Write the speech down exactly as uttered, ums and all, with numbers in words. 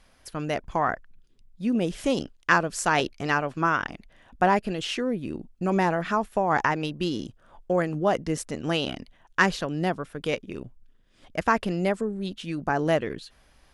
from that part. You may think out of sight and out of mind, but I can assure you, no matter how far I may be or in what distant land, I shall never forget you. If I can never reach you by letters,